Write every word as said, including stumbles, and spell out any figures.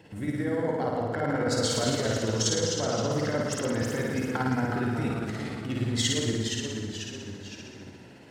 Βίντεο από κάμερες ασφαλείας του ΟΣΕ παραδόθηκαν στον εφέτη ανακριτή. Η γνησιότητα